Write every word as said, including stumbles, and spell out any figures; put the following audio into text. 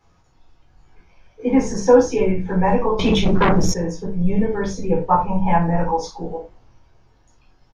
It is associated for medical teaching purposes with the University of Buckingham Medical School.